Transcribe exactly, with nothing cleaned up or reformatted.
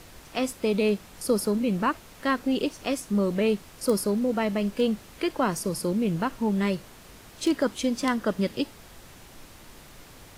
ét tê đê, xổ số miền Bắc, ca quy ích ét em bê, xổ số Mobile Banking, kết quả xổ số miền Bắc hôm nay. Truy cập chuyên trang cập nhật X